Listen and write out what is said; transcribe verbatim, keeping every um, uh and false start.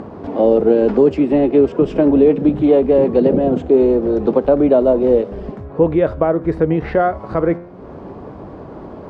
और दो चीज़ें हैं कि उसको स्ट्रैंगुलेट भी किया गया है, गले में उसके दुपट्टा भी डाला गया है। होगी अखबारों की समीक्षा। खबरें